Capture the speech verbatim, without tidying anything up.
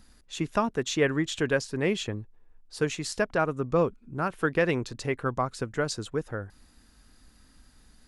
She thought that she had reached her destination, so she stepped out of the boat, not forgetting to take her box of dresses with her.